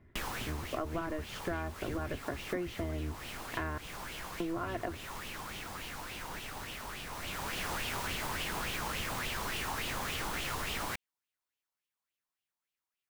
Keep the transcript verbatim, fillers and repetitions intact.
a lot of stress, a lot of frustration, uh, a lot of